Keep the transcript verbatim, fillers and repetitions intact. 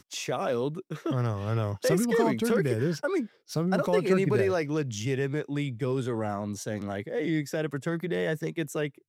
child. I know, I know. Some people call it Turkey Day. There's, I mean, some people I don't call think it Turkey anybody Day. like legitimately goes around saying like, "Hey, you excited for Turkey Day?" I think it's like